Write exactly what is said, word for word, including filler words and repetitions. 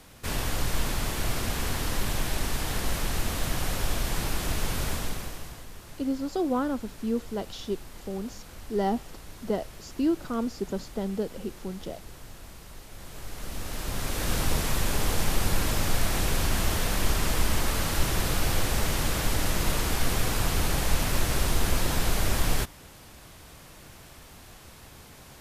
It is also one of a few flagship phones left that still comes with a standard headphone jack.